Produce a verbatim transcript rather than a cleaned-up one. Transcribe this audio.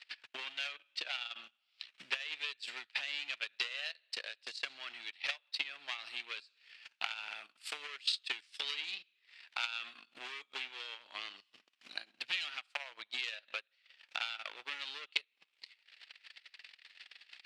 We'll note um, David's repaying of a debt to, to someone who had helped him while he was uh, forced to flee. Um, we, we will, um, depending on how far we get, but uh, we're going to look at